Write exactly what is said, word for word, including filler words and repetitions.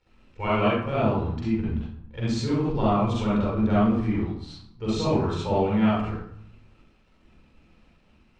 Twilight fell and deepened, and still the plows went up and down the fields, the sowers following after.